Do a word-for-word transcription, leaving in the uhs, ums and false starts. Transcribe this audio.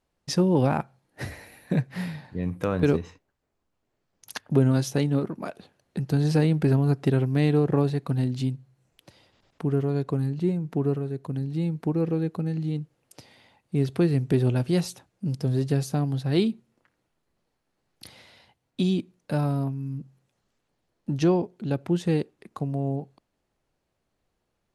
Eso va. Y Pero entonces, bueno, hasta ahí normal. Entonces ahí empezamos a tirar mero roce con el jean. Puro roce con el jean, puro roce con el jean, puro roce con el jean. Y después empezó la fiesta. Entonces ya estábamos ahí. Y am, yo la puse como